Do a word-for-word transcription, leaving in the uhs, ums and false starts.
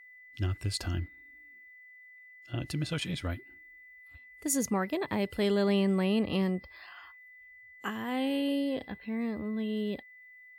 Not this time. Uh, Miss O'Shea's right. This is Morgan. I play Lillian Lane, and I apparently